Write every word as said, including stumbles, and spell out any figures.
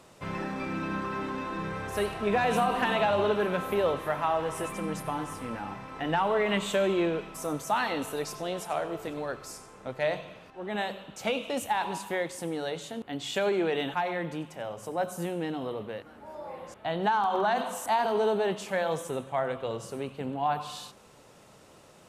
So you guys all kind of got a little bit of a feel for how the system responds to you now. And now we're going to show you some science that explains how everything works, okay? We're going to take this atmospheric simulation and show you it in higher detail. So let's zoom in a little bit. And now let's add a little bit of trails to the particles so we can watch